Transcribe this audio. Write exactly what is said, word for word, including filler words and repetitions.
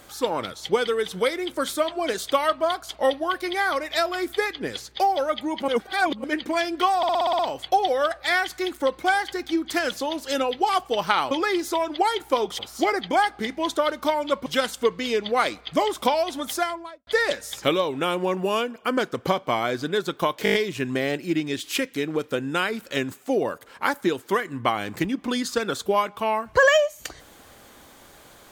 on us. Whether it's waiting for someone at Starbucks or working out at L A Fitness or a group of women playing golf or asking for plastic utensils in a Waffle House. Police on white folks. What if black people started calling the police just for being white? Those calls would sound like this. Hello, nine one one. I'm at the Popeyes and there's a Caucasian man eating his chicken with a knife and fork. I feel threatened by him. Can you please send a squad car? Police!